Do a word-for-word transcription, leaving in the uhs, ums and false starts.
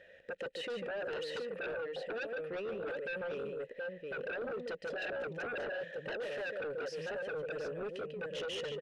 But the two brothers, two brothers, were green with envy, with envy, and only declared the more that Pharaoh was nothing but a wicked magician,